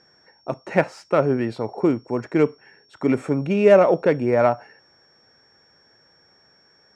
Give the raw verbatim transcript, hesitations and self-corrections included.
att testa hur vi som sjukvårdsgrupp skulle fungera och agera